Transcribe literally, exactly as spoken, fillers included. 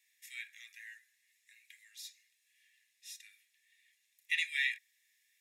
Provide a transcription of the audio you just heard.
fight out there indoors and stuff. Anyway,